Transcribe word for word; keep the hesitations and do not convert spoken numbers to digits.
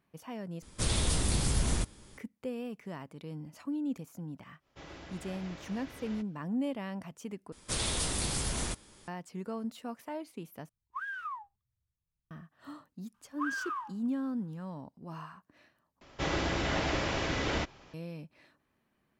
사연이 그때 그 아들은 성인이 됐습니다. 이젠 중학생인 막내랑 같이 듣고 즐거운 추억 쌓을 수 있었어요. 아, 이천십이 년이요. 와. 네.